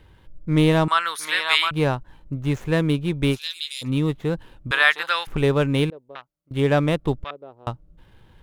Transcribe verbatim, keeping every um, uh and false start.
मेरा मन उसलै बेही गेआ जिसलै मिगी बेकरी मेन्यु च ब्रैड्ड दा ओह् फ्लेवर नेईं लब्भा जेह्ड़ा में तुप्पा दा हा।